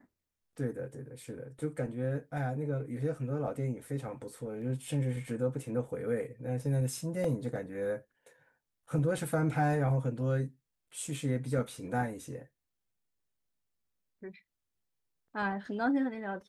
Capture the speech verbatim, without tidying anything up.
对的，对的，是的，就感觉哎呀，那个有些很多老电影非常不错，就甚至是值得不停的回味。那现在的新电影就感觉很多是翻拍，然后很多叙事也比较平淡一些。就是，哎，很高兴和你聊天。